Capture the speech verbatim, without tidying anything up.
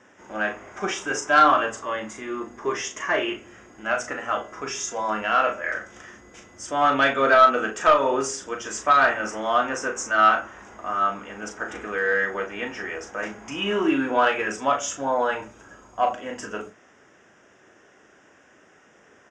When I push this down, it's going to push tight, and that's going to help push swelling out of there. Swelling might go down to the toes, which is fine as long as it's not um, in this particular area where the injury is. But ideally, we want to get as much swelling up into the